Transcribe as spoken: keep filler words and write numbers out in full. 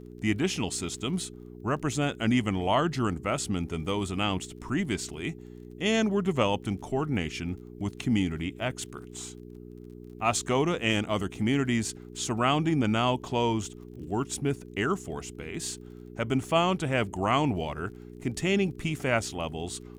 The additional systems represent an even larger investment than those announced previously and were developed in coordination with community experts. Oscoda and other communities surrounding the now closed Wurtsmith Air Force Base have been found to have groundwater containing P FAS levels